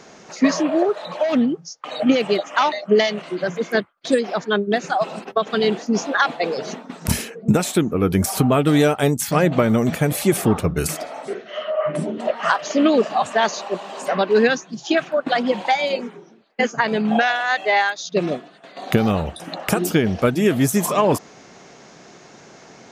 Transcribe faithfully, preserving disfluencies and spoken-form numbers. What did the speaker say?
Füßen gut und mir geht's auch blendend. Das ist natürlich auf einer Messe auch immer von den Füßen abhängig. Das stimmt allerdings, zumal du ja ein Zweibeiner und kein Vierpfoter bist. Absolut, auch das stimmt. Aber du hörst die Vierpfotler hier bellen, das ist eine Mörderstimmung. Genau. Katrin, bei dir, wie sieht's aus?